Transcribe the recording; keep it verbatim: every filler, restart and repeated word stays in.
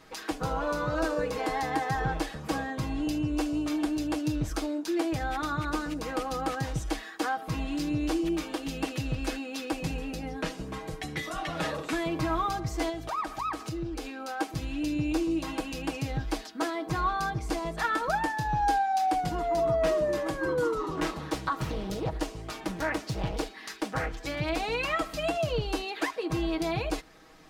Oh yeah, feliz cumpleaños a Fi. My dog says to you a Fi. My dog says ah a Fi. Birthday, birthday a Fi. Happy birthday.